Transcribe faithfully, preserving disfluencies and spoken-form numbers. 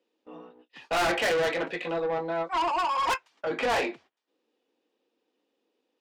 Uh, okay, we're going to pick another one now. Okay.